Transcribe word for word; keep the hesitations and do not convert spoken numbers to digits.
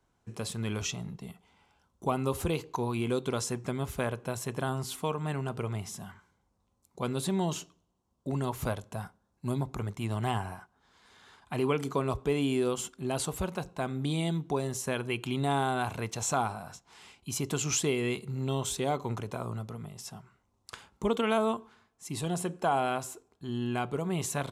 aceptación del oyente. Cuando ofrezco y el otro acepta mi oferta, se transforma en una promesa. Cuando hacemos una oferta, no hemos prometido nada. Al igual que con los pedidos, las ofertas también pueden ser declinadas, rechazadas. Y si esto sucede, no se ha concretado una promesa. Por otro lado, si son aceptadas, la promesa